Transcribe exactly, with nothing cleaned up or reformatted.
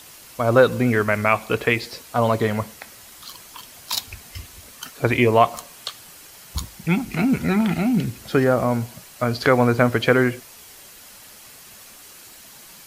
When I let it linger in my mouth, the taste, I don't like it anymore. So I have to eat a lot. Mm, mm, mm, mm. So yeah, um, I just got one this time for cheddar.